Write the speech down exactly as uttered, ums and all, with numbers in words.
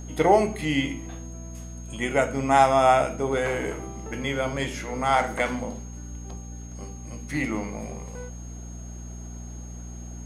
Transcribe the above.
I tronchi li radunava dove veniva messo un argamo, un filo,